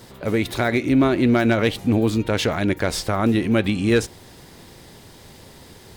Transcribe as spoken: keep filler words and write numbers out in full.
Aber ich trage immer in meiner rechten Hosentasche eine Kastanie, immer die erste.